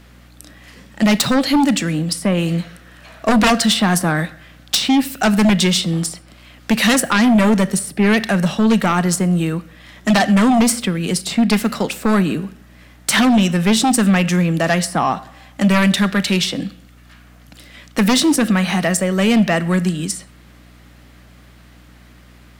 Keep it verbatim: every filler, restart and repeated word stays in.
And I told him the dream, saying, O Belteshazzar, chief of the magicians, because I know that the spirit of the holy God is in you, and that no mystery is too difficult for you, tell me the visions of my dream that I saw, and their interpretation. The visions of my head as I lay in bed were these.